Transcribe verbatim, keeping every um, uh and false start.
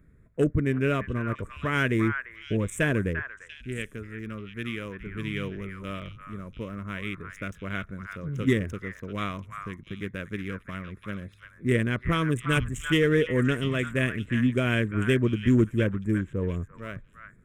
opening it up on like a Friday or a Saturday. Yeah, because you know the video, the video was uh, you know put on a hiatus. That's what happened. So it took, yeah. it took us a while to to get that video finally finished. Yeah, and I promised not to share it or nothing like that until you guys was able to do what you had to do. So uh, right.